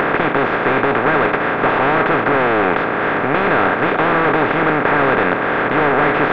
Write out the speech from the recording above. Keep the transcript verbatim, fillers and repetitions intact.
people's fabled relic, the Heart of Gold. Mina, the honorable human paladin, your righteous